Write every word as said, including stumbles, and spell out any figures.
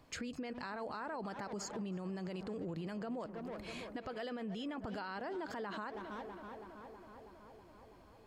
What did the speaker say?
treatment araw-araw matapos uminom ng ganitong uri ng gamot. Napag-alaman din ng pag-aaral na kalahat